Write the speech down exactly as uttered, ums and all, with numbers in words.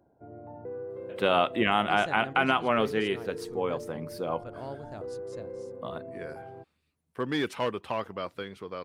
But, uh, you know, I'm, I, I'm not one of those idiots that spoil things. So, but all without success. But yeah, for me, it's hard to talk about things without